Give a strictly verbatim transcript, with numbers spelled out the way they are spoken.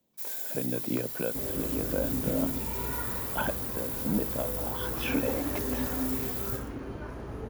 Findet ihr plötzliches Ende, als es Mitternacht schlägt.